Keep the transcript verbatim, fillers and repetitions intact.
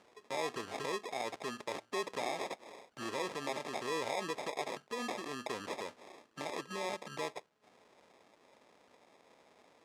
Als het breed uitkomt als podcast, die regelmatig heel handig voor advertentieinkomsten. Maar ik merk dat